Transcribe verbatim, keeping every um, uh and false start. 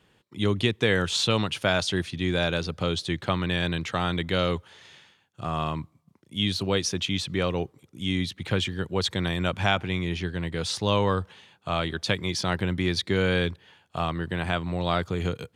You'll get there so much faster if you do that, as opposed to coming in and trying to go um, use the weights that you used to be able to use, because you're, what's going to end up happening is you're going to go slower. Uh, your technique's not going to be as good. Um, you're going to have more likelihood